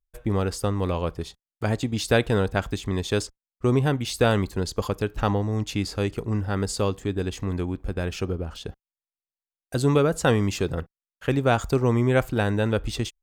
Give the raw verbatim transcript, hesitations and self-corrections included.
بیمارستان ملاقاتش و هرچی بیشتر کنار تختش مینشست، رومی هم بیشتر میتونست به خاطر تمام اون چیزهایی که اون همه سال توی دلش مونده بود پدرش رو ببخشه. از اون به بعد صمیمی شدن. خیلی وقتا رومی میرفت لندن و پیشش